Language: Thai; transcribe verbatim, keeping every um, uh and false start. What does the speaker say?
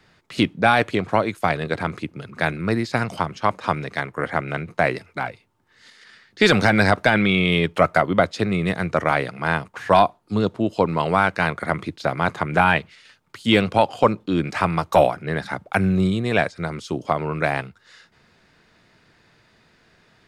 ผิดได้เพียงเพราะอีกฝ่ายหนึ่งกระทำผิดเหมือนกันไม่ได้สร้างความชอบธรรมในการกระทำนั้นแต่อย่างใดที่สำคัญนะครับการมีตรรกะวิบัติเช่นนี้เนี่ยอันตรายอย่างมากเพราะเมื่อผู้คนมองว่าการกระทำผิดสามารถทำได้เพียงเพราะคนอื่นทำมาก่อนเนี่ยนะครับอันนี้นี่แหละจะนำสู่ความรุนแรง